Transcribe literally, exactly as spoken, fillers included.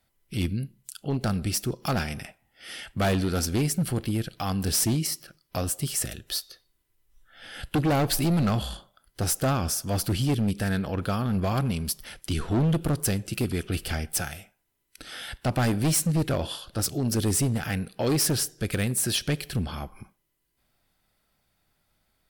Eben, und dann bist du alleine, weil du das Wesen vor dir anders siehst als dich selbst. Du glaubst immer noch, dass das, was du hier mit deinen Organen wahrnimmst, die hundertprozentige Wirklichkeit sei. Dabei wissen wir doch, dass unsere Sinne ein äußerst begrenztes Spektrum haben.